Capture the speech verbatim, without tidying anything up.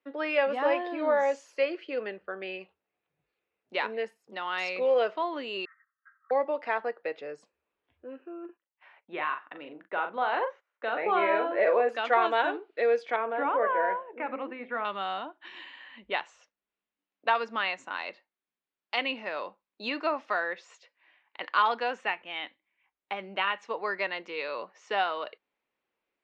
Simply, I was yes. like, you are a safe human for me. Yeah. In this no, I school of fully horrible Catholic bitches. Mm-hmm. Yeah, I mean, God bless. God Thank bless. you. It was God trauma. It was trauma, trauma. and torture. Capital D trauma. Yes. That was my aside. Anywho, you go first, and I'll go second, and that's what we're going to do. So,